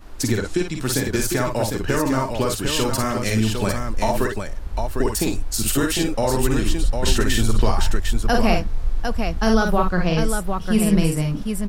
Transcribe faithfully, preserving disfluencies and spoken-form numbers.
to get a fifty percent discount off the Paramount Plus with Showtime annual plan. Offer fourteen. Subscription auto-renews. Restrictions apply. Okay. Okay. I love Walker Hayes. I love Walker Hayes. He's amazing. He's